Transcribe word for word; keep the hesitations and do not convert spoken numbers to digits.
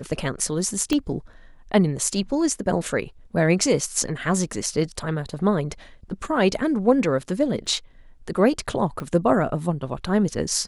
of the council is the steeple, and in the steeple is the belfry, where exists, and has existed time out of mind, the pride and wonder of the village, the great clock of the borough of Vondervotteimiters.